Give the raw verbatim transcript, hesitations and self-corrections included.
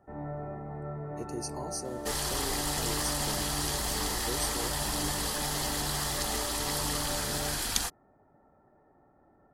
It is also the third highest point in the Bristol Island.